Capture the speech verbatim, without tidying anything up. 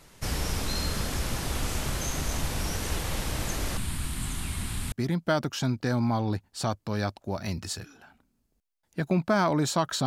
Piirin päätöksenteon malli saattoi jatkua entisellään. Ja kun pää oli Saksan